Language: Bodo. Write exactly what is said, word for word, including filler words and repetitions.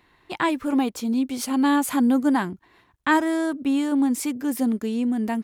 आय फोरमायथिनि बिसाना सान्नो गोनां, आरो बेयो मोनसे गोजोन गैयै मोन्दांथि।